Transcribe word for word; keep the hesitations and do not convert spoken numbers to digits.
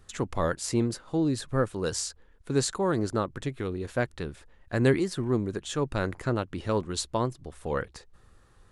orchestral part seems wholly superfluous, for the scoring is not particularly effective, and there is a rumor that Chopin cannot be held responsible for it.